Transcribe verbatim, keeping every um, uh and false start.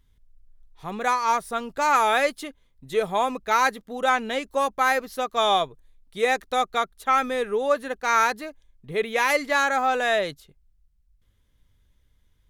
हमरा आशंका अछि जे हम काज पूरा नहि कऽ पाबि सकब किएक तँ कक्षामे रोज काज ढेरिआयल जा रहल अछि।